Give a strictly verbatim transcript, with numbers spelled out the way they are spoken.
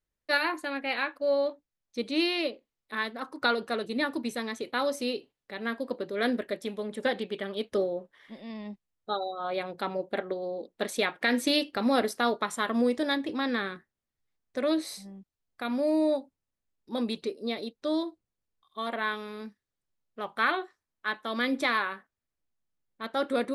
Kak, sama kayak aku. Jadi, ah, aku kalau kalau gini aku bisa ngasih tahu sih, karena aku kebetulan berkecimpung juga di bidang itu. Mm-mm. Eh, yang kamu perlu persiapkan sih, kamu harus tahu pasarmu itu nanti mana. Terus, Mm. kamu membidiknya itu orang lokal atau manca, atau dua